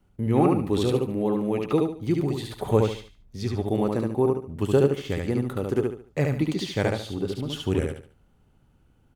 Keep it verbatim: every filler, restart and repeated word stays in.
میون بزرگ مول موج گو یہ بوزتھ خوش زِ حکومتن کوٚر بزرگ شہرین خٲطرٕ ایف ڈی کس شرح سودس منز ہُریر۔